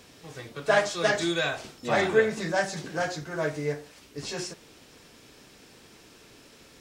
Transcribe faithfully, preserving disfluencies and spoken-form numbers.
I think potentially that's, that's, do that. Yeah. I agree with you. That's a, that's a good idea. It's just